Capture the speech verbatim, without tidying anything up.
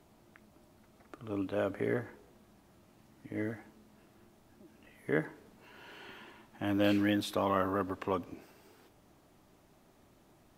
Put a little dab here, here, here, and then reinstall our rubber plug.